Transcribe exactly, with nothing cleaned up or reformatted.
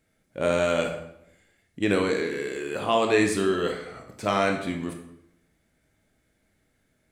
Uh, you know, uh, holidays are a time to re-